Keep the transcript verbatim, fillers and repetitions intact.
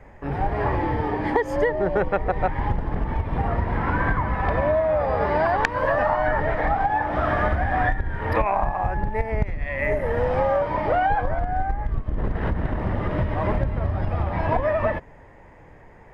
Åh, nej!